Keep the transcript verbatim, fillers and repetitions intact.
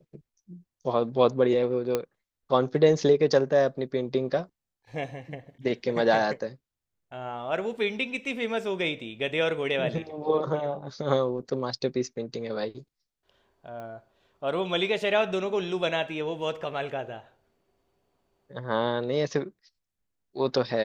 बहुत बहुत बढ़िया है वो जो कॉन्फिडेंस लेके चलता है अपनी पेंटिंग का, देख के मजा आ जाता है। हाँ, और वो पेंटिंग कितनी फेमस हो गई थी, गधे और घोड़े वाली। वो हाँ, हाँ वो तो मास्टरपीस पेंटिंग है भाई। हाँ, और वो मलिका शेरावत दोनों को उल्लू बनाती है, वो बहुत कमाल का था। हाँ नहीं ऐसे, वो तो है।